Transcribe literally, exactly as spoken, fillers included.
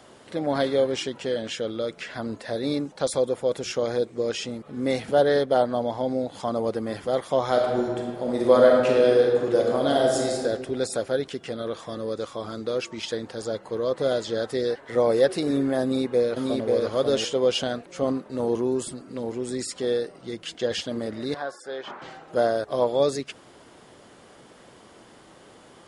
مهیا بشه که انشالله کمترین تصادفات شاهد باشیم. محور برنامه هامون خانواده محور خواهد بود. امیدوارم که کودکان عزیز در طول سفری که کنار خانواده خواهند داشت بیشترین تذکرات از جهت رعایت ایمنی به خانواده ها داشته باشند، چون نوروز نوروزی است که یک جشن ملی هستش و آغازی